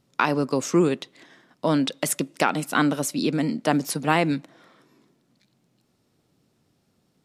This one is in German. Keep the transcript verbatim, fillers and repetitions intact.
I will go through it. Und es gibt gar nichts anderes, wie eben damit zu bleiben.